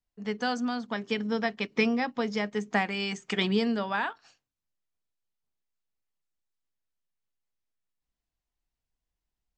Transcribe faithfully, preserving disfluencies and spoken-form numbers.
De todos modos, cualquier duda que tenga, pues ya te estaré escribiendo, ¿va?